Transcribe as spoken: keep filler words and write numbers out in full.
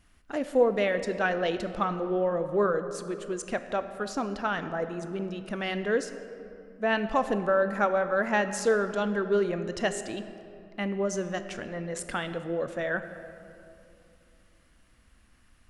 I forbear to dilate upon the war of words which was kept up for some time by these windy commanders. Van Poffenburgh, however, had served under William the Testy, and was a veteran in this kind of warfare.